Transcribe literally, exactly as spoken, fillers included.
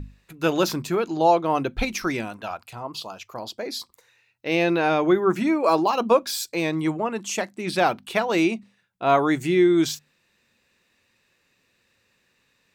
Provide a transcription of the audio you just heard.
To listen to it, log on to patreon.com slash crawlspace. And uh, we review a lot of books, and you want to check these out. Kelly uh, reviews